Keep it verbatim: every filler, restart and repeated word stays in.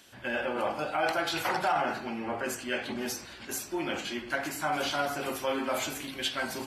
Europy, ale także fundament Unii Europejskiej, jakim jest spójność, czyli takie same szanse rozwoju dla wszystkich mieszkańców